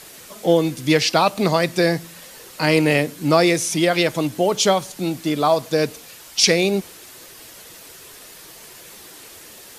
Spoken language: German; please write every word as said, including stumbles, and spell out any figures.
Und wir starten heute eine neue Serie von Botschaften, die lautet Chain.